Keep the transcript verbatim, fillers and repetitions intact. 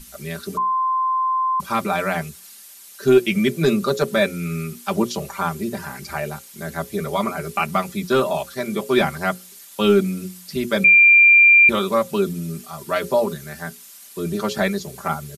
แบบนี้คือภาพร้ายแรงคืออีกนิดนึงก็จะเป็นอาวุธสงครามที่ทหารใช้ละนะครับเพียงแต่ว่ามันอาจจะตัดบางฟีเจอร์ออกเช่นยกตัวอย่างนะครับปืนที่เป็นที่เราเรียกว่าปืนไรเฟิลเนี่ยนะฮะปืนที่เขาใช้ในสงครามเนี่ย